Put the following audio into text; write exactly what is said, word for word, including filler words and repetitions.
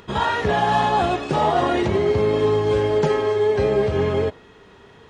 My love for you.